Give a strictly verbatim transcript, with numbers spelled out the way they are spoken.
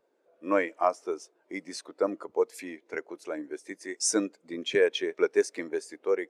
noi astăzi îi discutăm că pot fi trecuți la investiții, sunt din ceea ce plătesc investitorii